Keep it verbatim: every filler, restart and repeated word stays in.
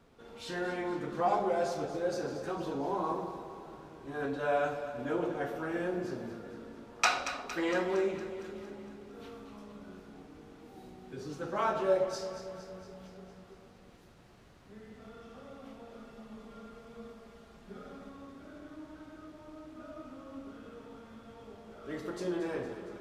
sharing the progress with this as it comes along. And, uh, you know, with my friends and family. This is the project. Thanks for tuning in.